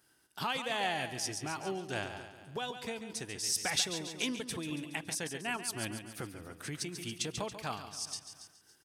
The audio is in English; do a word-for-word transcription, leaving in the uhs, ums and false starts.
Hi there, this is Matt Alder. Welcome to this special in-between episode announcement from the Recruiting Future podcast.